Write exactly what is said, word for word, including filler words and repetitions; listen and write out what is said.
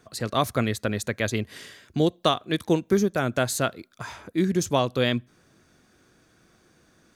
sieltä Afganistanista käsin. Mutta nyt kun pysytään tässä Yhdysvaltojen